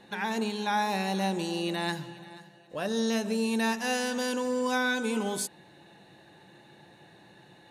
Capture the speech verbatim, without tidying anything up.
عن العالمين والذين آمنوا وعملوا